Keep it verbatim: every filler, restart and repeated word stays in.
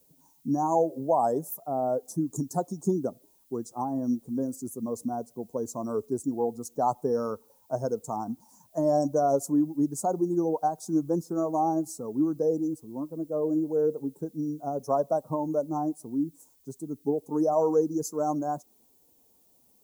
now wife, uh, to Kentucky Kingdom, which I am convinced is the most magical place on earth. Disney World just got there ahead of time. And uh, so we, we decided we needed a little action adventure in our lives. So we were dating, so we weren't going to go anywhere that we couldn't uh, drive back home that night. So we just did a little three-hour radius around Nashville.